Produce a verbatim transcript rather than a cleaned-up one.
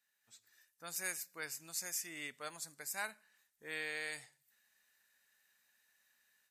Entonces, pues no sé si podemos empezar. Eh,